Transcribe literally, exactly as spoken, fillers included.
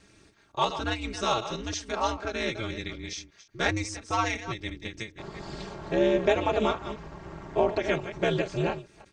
Altına imza atılmış ve Ankara'ya gönderilmiş. Ben istifa etmedim dedi. Ee, benim adıma ortakım belirsinler.